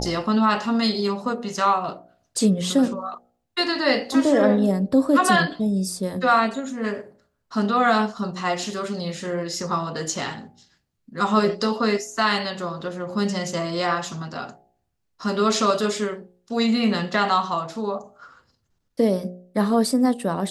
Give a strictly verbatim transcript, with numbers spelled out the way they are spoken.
结婚的话，他们也会比较怎么说？谨慎，对对对，就相对而是言都会谨他们，慎一些。对啊，就是很多人很排斥，就是你是喜欢我的钱，然后都会在那种就是婚前协议啊什么的，很多时候就是不一定能占到好处。对，然后现在主要